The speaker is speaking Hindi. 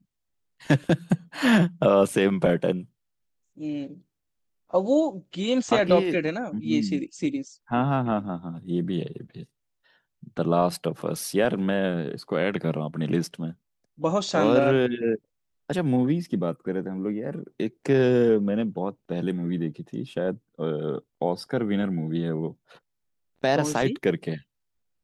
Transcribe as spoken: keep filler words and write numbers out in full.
Same pattern. हम्म। अब वो गेम से बाकी अडॉप्टेड है ना ये हम्म, सीरीज। हाँ हाँ हाँ हाँ हाँ, ये भी है ये भी है। द लास्ट ऑफ अस, यार मैं इसको ऐड कर रहा हूँ अपनी लिस्ट में। बहुत और शानदार। अच्छा, मूवीज की बात कर रहे थे हम लोग यार। एक अ, मैंने बहुत पहले मूवी देखी थी, शायद ऑस्कर विनर मूवी है वो, कौन सी? पैरासाइट करके।